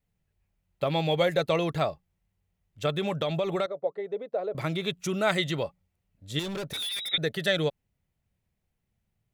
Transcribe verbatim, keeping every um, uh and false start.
ତମ ମୋବାଇଲଟା ତଳୁ ଉଠାଅ । ଯଦି ମୁଁ ଡମ୍ବଲଗୁଡ଼ାକ ପକେଇଦେବି, ତା'ହେଲେ ଭାଙ୍ଗିକି ଚୂନା ହେଇଯିବ । ଜିମ୍‌ରେ ଥିଲେ ଦେଖିଚାହିଁ ରୁହ ।